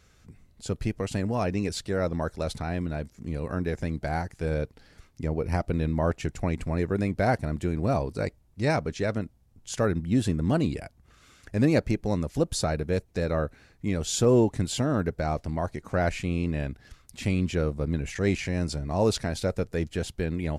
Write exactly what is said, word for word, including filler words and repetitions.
So people are saying, well, I didn't get scared out of the market last time, and I've, you know, earned everything back that, you know, what happened in March of twenty twenty, everything back, and I'm doing well. It's like, yeah, but you haven't started using the money yet. And then you have people on the flip side of it that are, you know, so concerned about the market crashing and change of administrations and all this kind of stuff that they've just been, you know,